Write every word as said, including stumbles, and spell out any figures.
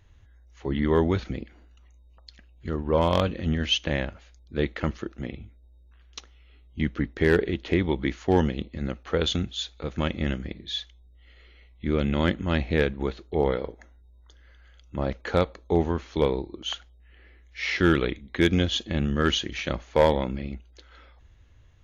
For you are with me. Your rod and your staff, they comfort me. You prepare a table before me in the presence of my enemies. You anoint my head with oil. My cup overflows. Surely goodness and mercy shall follow me